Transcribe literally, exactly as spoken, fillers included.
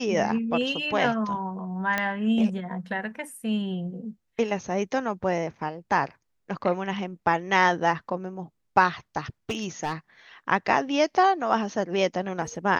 por supuesto. Divino, El, maravilla, claro que sí. el asadito no puede faltar. Nos comemos unas empanadas, comemos pastas, pizzas. Acá dieta no vas a hacer dieta en una semana.